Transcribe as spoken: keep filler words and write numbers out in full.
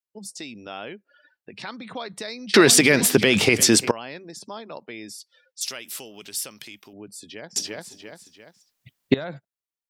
team, though, that can be quite dangerous against the big hitters, Brian. This might not be as straightforward as some people would suggest. suggest, suggest, suggest. Yeah,